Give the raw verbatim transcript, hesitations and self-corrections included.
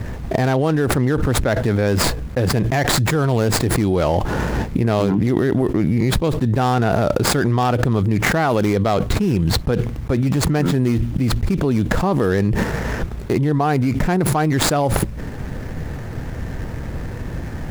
And I wonder, from your perspective as as an ex-journalist, if you will, you know, you, you're supposed to don a, a certain modicum of neutrality about teams, but but you just mentioned these these people you cover, and in your mind, you kind of find yourself